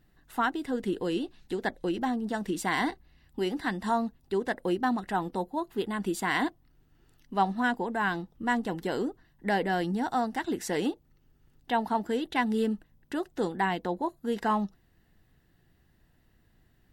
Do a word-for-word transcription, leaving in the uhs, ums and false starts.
Phó Bí thư Thị ủy, Chủ tịch Ủy ban Nhân dân thị xã, Nguyễn Thành Thân, Chủ tịch Ủy ban Mặt trận Tổ quốc Việt Nam thị xã. Vòng hoa của đoàn mang dòng chữ đời đời nhớ ơn các liệt sĩ. Trong không khí trang nghiêm trước tượng đài Tổ quốc ghi công,